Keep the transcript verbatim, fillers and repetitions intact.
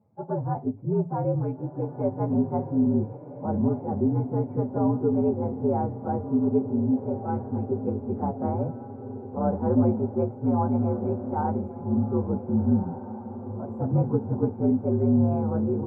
पर हाँ, इतने सारे मल्टीप्लेक्स ऐसा नहीं था कि ऑलमोस्ट अभी मैं सर्च करता हूँ तो मेरे घर के आसपास ही मुझे तीन से पाँच मल्टीप्लेक्स दिखाता है और हर मल्टीप्लेक्स में ऑन एन एवरेज चार स्क्रीन तो होती हैं और सब में कुछ न कुछ फिल्म चल रही हैं। हॉलीवुड